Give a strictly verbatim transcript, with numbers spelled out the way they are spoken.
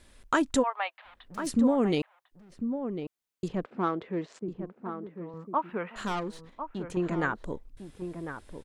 I tore my coat this morning. This morning he had found her. He had found her off her house eating an apple. Eating an apple.